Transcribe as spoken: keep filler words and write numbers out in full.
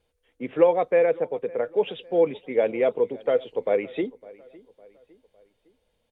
Η φλόγα πέρασε από τετρακόσιες πόλεις στη Γαλλία προτού φτάσει στο Παρίσι.